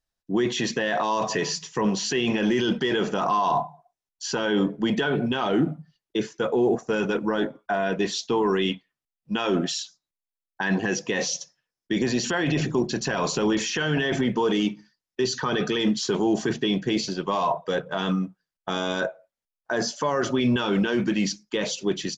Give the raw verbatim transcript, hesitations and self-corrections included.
which is their artist from seeing a little bit of the art. So we don't know if the author that wrote uh, this story knows and has guessed, because it's very difficult to tell. So we've shown everybody this kind of glimpse of all fifteen pieces of art, but um, uh, as far as we know, nobody's guessed which is